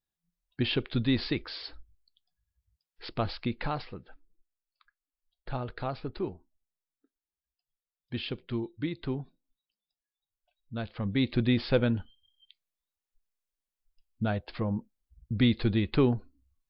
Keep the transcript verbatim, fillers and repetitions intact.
Bishop to d six. Spassky castled. Tal castled too. Bishop to b two. Knight from b to d seven. Knight from b to d two.